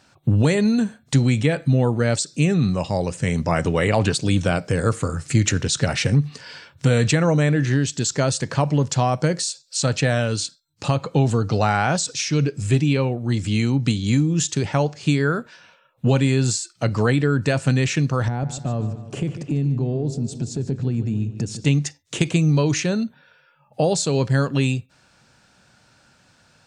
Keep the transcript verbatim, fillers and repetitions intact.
When do we get more refs in the Hall of Fame, by the way? I'll just leave that there for future discussion. The general managers discussed a couple of topics, such as puck over glass. Should video review be used to help here? What is a greater definition, perhaps, of kicked-in goals and specifically the distinct kicking motion? Also, apparently,